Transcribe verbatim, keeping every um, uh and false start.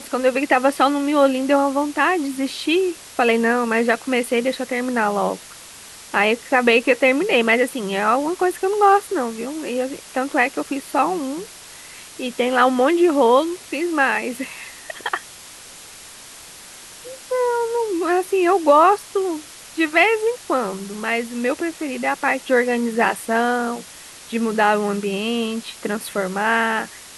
Quando eu vi que tava só no miolinho, deu uma vontade de desistir. Falei, não, mas já comecei, deixa eu terminar logo. Aí acabei que eu terminei, mas assim, é alguma coisa que eu não gosto não, viu? E eu- tanto é que eu fiz só um e tem lá um monte de rolo, fiz mais. Não, não, assim, eu gosto de vez em quando, mas o meu preferido é a parte de organização, de mudar o ambiente, transformar.